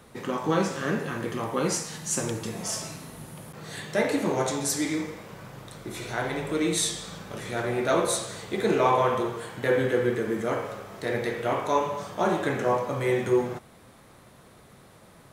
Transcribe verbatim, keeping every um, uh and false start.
clockwise and anti-clockwise simultaneously. Thank you for watching this video. If you have any queries or if you have any doubts, you can log on to w w w dot tenetech dot com or you can drop a mail to